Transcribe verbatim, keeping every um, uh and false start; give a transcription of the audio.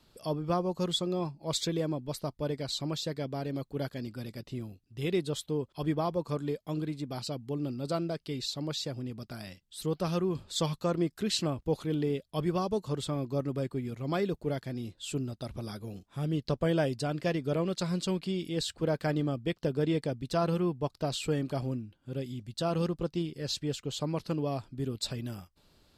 अभिभावकहरूसँग अस्ट्रेलियामा बस्दा परेका समस्याका बारेमा कुराकानी गरेका थियौं। धेरै जस्तो अभिभावकहरूले अंग्रेजी भाषा बोल्न नजान्दा केही समस्या हुने बताए। श्रोताहरू, सहकर्मी कृष्ण पोखरेलले अभिभावकहरूसँग गर्नुभएको यो रमाइलो कुराकानी सुन्नतर्फ लागौं। हामी तपाईलाई जानकारी गराउन चाहन्छौं कि यस कुराकानीमा व्यक्त गरिएका विचारहरू वक्ता स्वयंका हुन् र यी विचारहरूप्रति एसपीएसको समर्थन वा विरोध छैन।